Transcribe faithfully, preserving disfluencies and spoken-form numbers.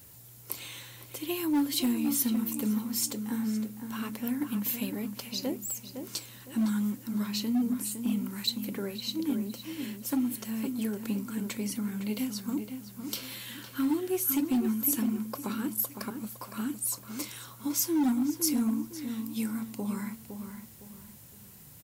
Today I will show you some of the most um, popular and favorite dishes among Russians in Russian Federation and some of the European countries around it as well. I will be sipping on some kvass, a cup of kvass, also known to Europe or